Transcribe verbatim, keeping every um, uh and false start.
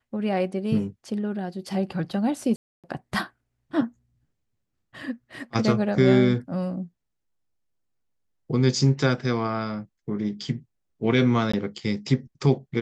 우리 아이들이 음, 진로를 아주 잘 결정할 수 있을 것 같다. 그래, 맞아. 그러면, 그, 어, 오늘 진짜 대화, 우리 기, 오랜만에 이렇게 딥톡